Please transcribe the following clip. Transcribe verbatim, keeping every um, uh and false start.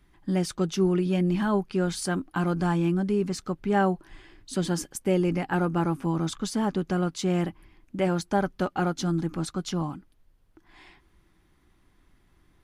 Lesko Juuli Jenni Haukiossa aro dajengo diivesko piau, sosas stellide aro baroforosko säätytalo tjer, dehos tartto aro tjonriposko tjoon.